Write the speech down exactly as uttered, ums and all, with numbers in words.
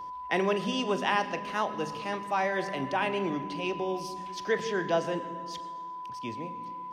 And when he was at the countless campfires and dining room tables, Scripture doesn't, excuse me,